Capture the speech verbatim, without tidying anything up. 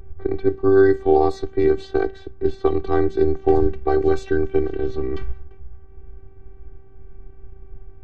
Contemporary philosophy of sex is sometimes informed by Western feminism.